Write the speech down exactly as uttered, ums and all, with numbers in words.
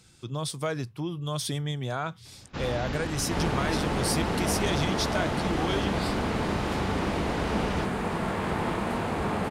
do nosso Vale Tudo, do nosso M M A. É, agradecer demais a você, porque se a gente está aqui hoje...